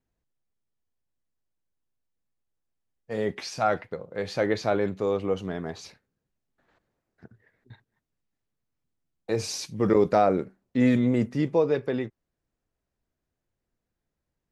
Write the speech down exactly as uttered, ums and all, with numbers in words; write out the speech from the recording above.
Exacto, esa que sale en todos los memes. Es brutal. Y mi tipo de película